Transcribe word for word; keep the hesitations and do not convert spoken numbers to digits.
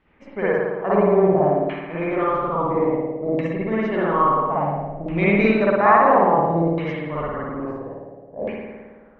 express at a given time and we can also calculate the sequential amount of time to maintain the pattern of the equation for a particular step, right?